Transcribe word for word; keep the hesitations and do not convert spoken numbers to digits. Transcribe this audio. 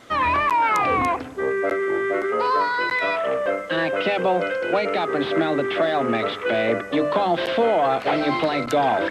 Ah, Kibble, wake up and smell the trail mix, babe. You call four when you play golf.